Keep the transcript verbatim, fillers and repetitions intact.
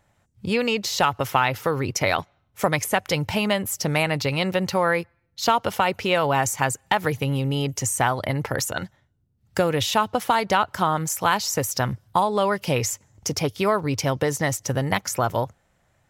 You need Shopify for retail. From accepting payments to managing inventory, Shopify P O S has everything you need to sell in person. Go to shopify.com slash system, all lowercase, to take your retail business to the next level